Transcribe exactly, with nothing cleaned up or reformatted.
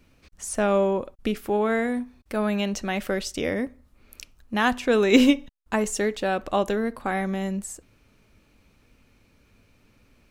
So before going into my first year, naturally, I search up all the requirements.